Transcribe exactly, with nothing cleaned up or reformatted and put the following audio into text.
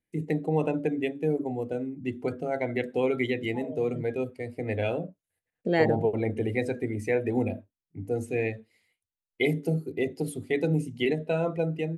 Y estén como tan pendientes o como tan dispuestos a cambiar todo lo que ya tienen, todos los Oh, métodos que han generado, como claro, por la inteligencia artificial de una. Entonces, estos, estos sujetos ni siquiera estaban planteando